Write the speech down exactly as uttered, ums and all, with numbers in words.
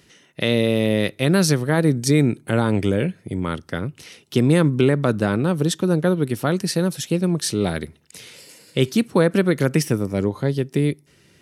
Ε, ένα ζευγάρι Jean Wrangler, η μάρκα, και μία μπλε μπαντάνα βρίσκονταν κάτω από το κεφάλι της σε ένα αυτοσχέδιο μαξιλάρι. Εκεί που έπρεπε, κρατήστε τα, τα ρούχα, γιατί